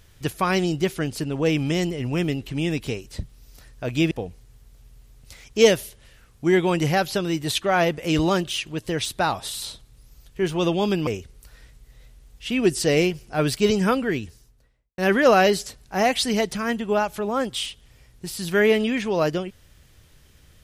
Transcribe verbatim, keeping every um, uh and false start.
defining difference in the way men and women communicate. I'll give you, if we are going to have somebody describe a lunch with their spouse, here's what a woman may. She would say, I was getting hungry, and I realized I actually had time to go out for lunch. This is very unusual. I don't